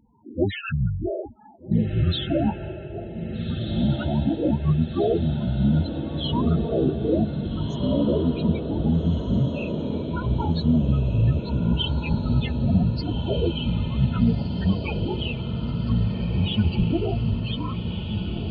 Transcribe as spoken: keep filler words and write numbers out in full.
Listen to what I'm saying.